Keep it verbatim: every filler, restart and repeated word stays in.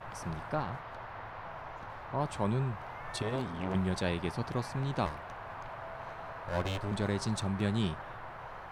맞습니까? 아, 저는 제 이혼 여자에게서 들었습니다. 어리둥절해진 전변이